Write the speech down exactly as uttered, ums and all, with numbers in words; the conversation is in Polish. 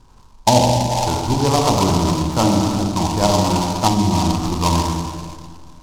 O, przez długie lata byłem rodzicami, ofiarą sami skrzydlonych.